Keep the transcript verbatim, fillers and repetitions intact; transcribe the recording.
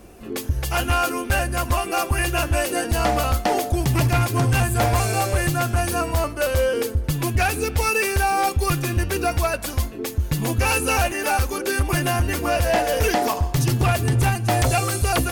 Anarumenya mwanga mwina menya nyama uku akamumenya mwanga mwina menya ng'ombe. Mukazi polira kuti nipita kwatu, mukazalira kuti mwina mnimwerere. Chikwani chanje chawe zose